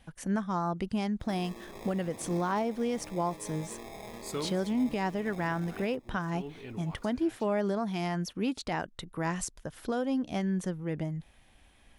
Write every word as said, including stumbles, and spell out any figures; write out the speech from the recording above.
in the hall began playing one of its liveliest waltzes. So, children gathered around the great pie, and twenty-four little hands reached out to grasp the floating ends of ribbon.